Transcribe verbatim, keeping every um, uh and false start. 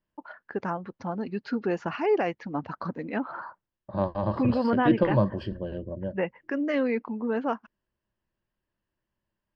그 다음부터는 유튜브에서 하이라이트만 봤거든요. 아, 궁금은 그러세요. 하니까. 일 편만 보신 거예요, 그러면? 네, 끝 내용이 궁금해서